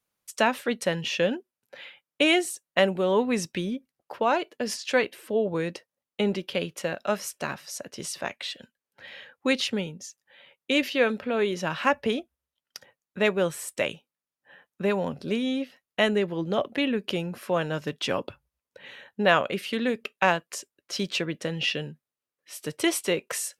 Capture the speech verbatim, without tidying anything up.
Staff retention is and will always be quite a straightforward indicator of staff satisfaction, which means if your employees are happy, they will stay. They won't leave and they will not be looking for another job. Now, if you look at teacher retention statistics,